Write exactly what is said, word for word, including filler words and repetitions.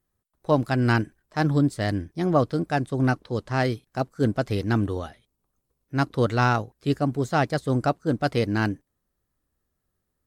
พร้อมกันนั้นท่านฮุนเซนยังเว้าถึงการส่งนักโทษไทยกลับคืนประเทศนำด้วยนักโทษลาวที่กัมพูชาจะส่งกลับคืนประเทศนั้น